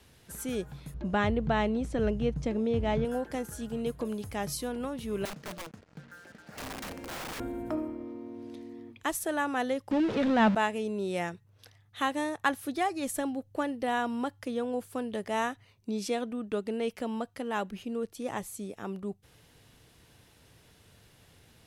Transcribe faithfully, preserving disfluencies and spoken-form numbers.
Si bani bani salangir charme ga yango kan signe communication non violente. Assalamu alaikum ir labarai niya. Hagan alfujaje sambu kwanda makka yango fondaga Niger du dognai kan makka labu hinoti asi amdu.